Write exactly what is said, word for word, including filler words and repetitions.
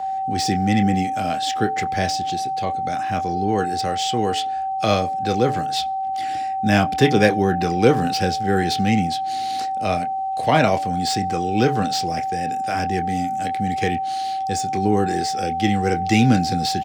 We see many, many uh, scripture passages that talk about how the Lord is our source of deliverance. Now, particularly that word deliverance has various meanings. Uh, quite often when you see deliverance like that, the idea being uh, communicated is that the Lord is uh, getting rid of demons in a situation.